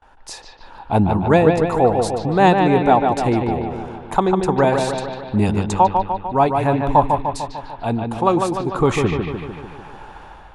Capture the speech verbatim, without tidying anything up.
and the red coursed madly about the table, coming to rest near the top right-hand pocket and close to the cushion.